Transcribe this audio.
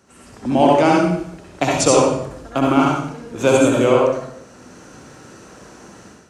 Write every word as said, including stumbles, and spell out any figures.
Morgan, eto, yma, ddefnyddio